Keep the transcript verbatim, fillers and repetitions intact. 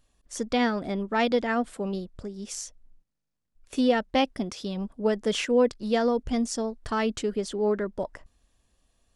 Sit down and write it out for me, please." Thea beckoned him with the short yellow pencil tied to his order book.